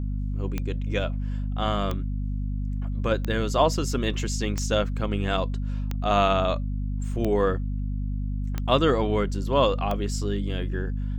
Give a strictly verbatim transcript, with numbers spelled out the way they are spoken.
he'll be good to go. Um, but there was also some interesting stuff coming out uh, for other awards as well. Obviously, you know, your